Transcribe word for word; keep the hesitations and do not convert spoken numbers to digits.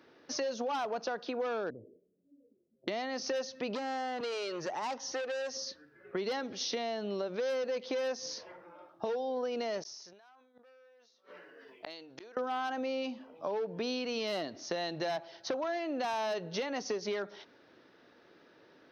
is what? What's our key word? Genesis, beginnings. Exodus, redemption. Leviticus, holiness. Numbers, and Deuteronomy, obedience. And uh, so we're in uh, Genesis here.